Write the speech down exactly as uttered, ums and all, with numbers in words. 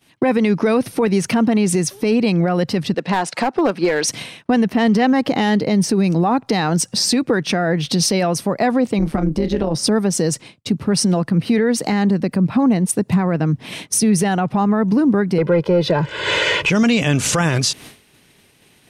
Revenue growth for these companies is fading relative to the past couple of years, when the pandemic and ensuing lockdowns supercharged sales for everything from digital services to personal computers and the components that power them. Susanna Palmer, Bloomberg Daybreak Asia. Germany and France